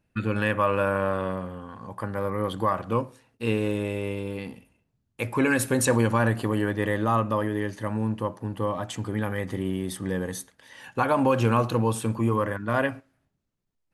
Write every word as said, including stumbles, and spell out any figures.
Andato al Nepal, eh, ho cambiato proprio sguardo e, e quella è un'esperienza che voglio fare perché voglio vedere l'alba, voglio vedere il tramonto appunto a cinquemila metri sull'Everest. La Cambogia è un altro posto in cui io vorrei andare.